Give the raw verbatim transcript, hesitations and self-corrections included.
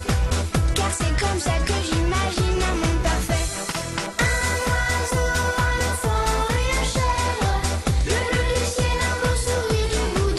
car c'est comme ça que j'imagine un monde parfait. Un oiseau, un enfant et un chèvre, le bleu du ciel, un beau sourire du bout